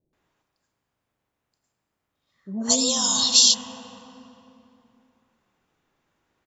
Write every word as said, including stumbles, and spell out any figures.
Врешь.